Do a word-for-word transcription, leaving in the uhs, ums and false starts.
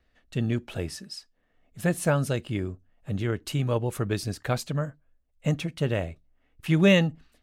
to new places. If that sounds like you and you're a T-Mobile for Business customer, enter today. If you win,